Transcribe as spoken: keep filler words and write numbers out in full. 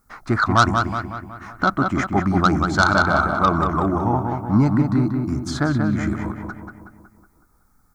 Těch malých. Ta totiž pobývají v zahradách velmi dlouho, někdy i celý život.